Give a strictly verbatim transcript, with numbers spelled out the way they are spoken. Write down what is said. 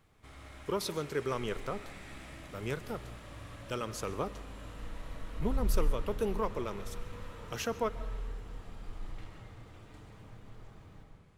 Vreau să vă întreb, l-am iertat? L-am iertat. Dar l-am salvat? Nu l-am salvat, tot în groapă l-am lăsat. Așa poate...